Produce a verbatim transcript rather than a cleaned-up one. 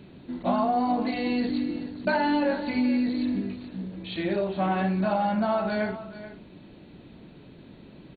All these fantasies, she'll find another.